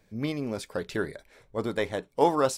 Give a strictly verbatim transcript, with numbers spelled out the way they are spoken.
meaningless criteria. Whether they had overestimated